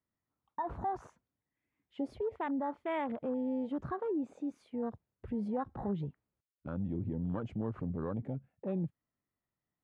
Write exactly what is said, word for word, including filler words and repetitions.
En France. Je suis femme d'affaires et je travaille ici sur plusieurs projets. And you'll hear much more from Veronica and